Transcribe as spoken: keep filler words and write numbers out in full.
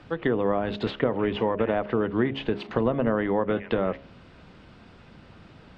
circularized Discovery's orbit after it reached its preliminary orbit uh,